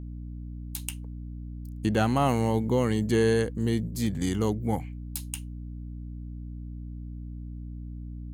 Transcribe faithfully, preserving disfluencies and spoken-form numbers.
Ìdá márùn-ún ọgọ́rin jẹ́ méjìlélọ́gbọ̀n.